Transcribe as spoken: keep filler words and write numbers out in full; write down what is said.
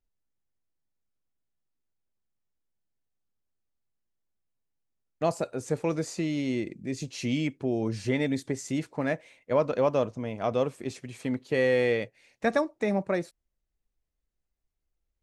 Nossa, você falou desse, desse tipo, gênero específico, né? Eu adoro, eu adoro também. Eu adoro esse tipo de filme que é. Tem até um termo pra isso.